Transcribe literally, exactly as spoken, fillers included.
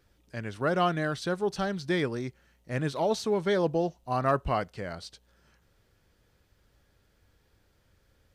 and is read on air several times daily and is also available on our podcast.